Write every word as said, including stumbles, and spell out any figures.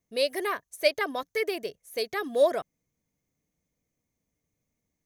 ମେଘ୍‌ନା, ସେଇଟା ମତେ ଦେଇଦେ । ସେଇଟା ମୋର!